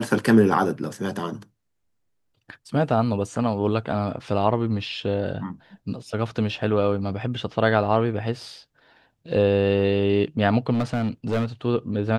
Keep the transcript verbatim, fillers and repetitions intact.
مسلسل كامل العدد لو سمعت عنه. سمعت عنه، بس انا بقول لك انا في العربي مش مم. ثقافتي مش حلوه قوي، ما بحبش اتفرج على العربي. بحس آه، يعني ممكن مثلا زي ما انت بتقول زي